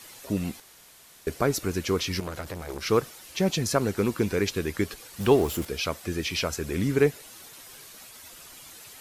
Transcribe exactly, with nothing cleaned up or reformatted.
cu paisprezece ori și jumătate mai ușor, ceea ce înseamnă că nu cântărește decât două sute șaptezeci și șase de livre,